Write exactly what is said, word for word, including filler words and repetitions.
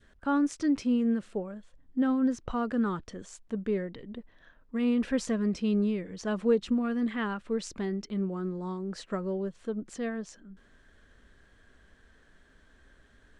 Constantine the Fourth, known as Pogonatus the Bearded, reigned for seventeen years, of which more than half were spent in one long struggle with the Saracens.